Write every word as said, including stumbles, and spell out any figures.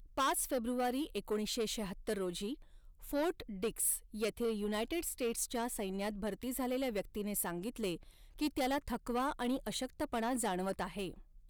पाच फेब्रुवारी एकोणीसशे शहात्तर रोजी फोर्ट डिक्स येथील युनायटेड स्टेट्सच्या सैन्यात भरती झालेल्या व्यक्तीने सांगितले की त्याला थकवा आणि अशक्तपणा जाणवत आहे.